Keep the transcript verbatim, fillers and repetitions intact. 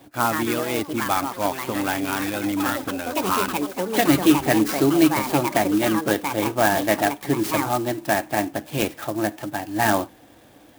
ข่าว วี โอ เอ ที่บางกอกส่งรายงานเรื่องนี้มาเสนอผ่านเจ้าหน้าที่ขั้นสูงในกระทรวงการเงินเปิดเผยว่าระดับทุนสำรองเงินตราต่างประเทศของรัฐบาลลาว